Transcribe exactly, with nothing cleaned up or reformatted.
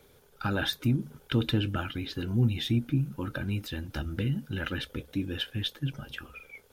A l'estiu, tots els barris del municipi organitzen també les respectives festes majors.